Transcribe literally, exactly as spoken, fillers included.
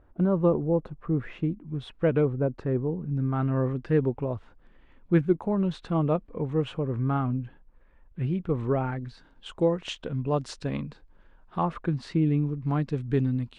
Another waterproof sheet was spread over that table in the manner of a tablecloth, with the corners turned up over a sort of mound, a heap of rags, scorched and blood-stained, half concealing what might have been an